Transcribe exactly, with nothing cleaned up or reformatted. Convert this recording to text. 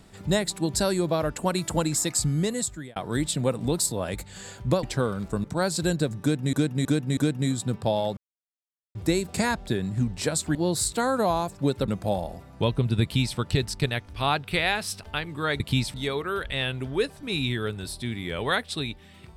Next, we'll tell you about our twenty twenty-six ministry outreach and what it looks like. But turn from President of Good News, Good News, Good News, Good News Nepal, Dave Captain, who just re- will start off with the Nepal. Welcome to the Keys for Kids Connect podcast. I'm Greg, the Keys for Yoder, and with me here in the studio, we're actually